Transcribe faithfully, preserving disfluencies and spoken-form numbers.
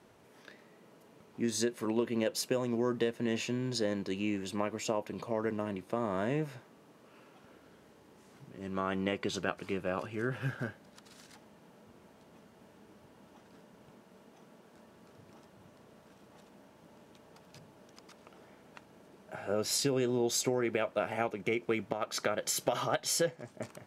Uses it for looking up spelling word definitions and to use Microsoft Encarta ninety-five. And my neck is about to give out here. A silly little story about the, how the Gateway box got its spots.